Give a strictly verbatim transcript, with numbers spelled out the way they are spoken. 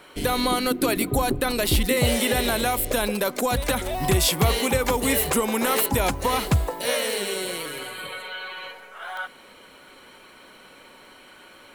Damano twalikwata nga shirengira na laughter ndakwata ndeshi bakuleba withdraw munafter pa